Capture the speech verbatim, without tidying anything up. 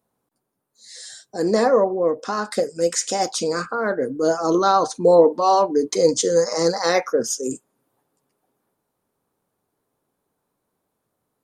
A narrower pocket makes catching harder, but allows more ball retention and accuracy.